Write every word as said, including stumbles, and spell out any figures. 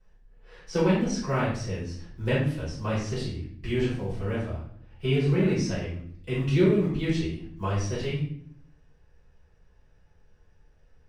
So when the scribe says, "Memphis, my city, beautiful forever," he is really saying, "Enduring beauty, my city."